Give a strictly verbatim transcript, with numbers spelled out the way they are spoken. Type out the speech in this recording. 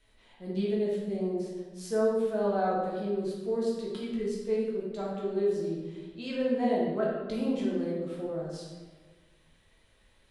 And even if things so fell out that he was forced to keep his faith with Doctor Livesey, even then, what danger lay before us?